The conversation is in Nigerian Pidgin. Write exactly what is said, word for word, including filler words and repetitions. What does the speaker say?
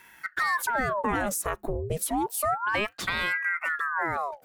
Between the circle between two black king and the world.